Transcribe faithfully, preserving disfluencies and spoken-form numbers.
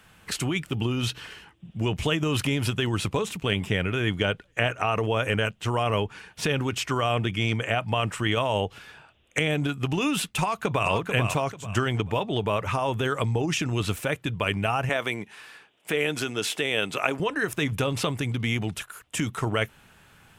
Next week, the Blues will play those games that they were supposed to play in Canada. They've got at Ottawa and at Toronto, sandwiched around a game at Montreal. And the Blues talk about, talk about and talked about, during the bubble about how their emotion was affected by not having fans in the stands. I wonder if they've done something to be able to to correct